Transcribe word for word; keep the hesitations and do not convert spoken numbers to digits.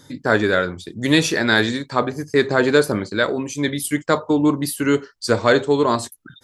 tercih ederdim işte. Güneş enerjili tableti tercih edersen mesela onun içinde bir sürü kitap da olur, bir sürü mesela harita olur, ansiklopedi